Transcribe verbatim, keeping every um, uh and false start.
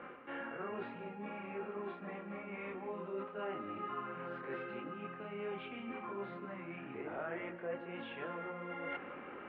Русскими грустными будут они, с костяникой очень вкусные, а река течет.